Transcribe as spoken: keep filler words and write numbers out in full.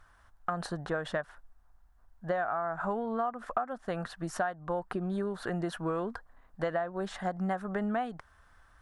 answered Joseph. "There are a whole lot of other things beside balky mules in this world that I wish had never been made."